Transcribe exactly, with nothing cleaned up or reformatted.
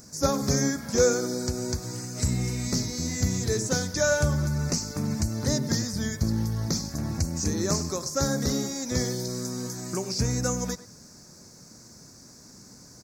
Sors du pieu, il est cinq heures, et puis zut, j'ai encore cinq minutes, plongé dans mes...